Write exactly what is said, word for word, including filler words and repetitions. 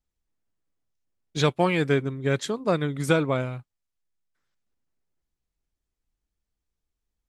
Japonya'daydım gerçi onu da hani güzel bayağı.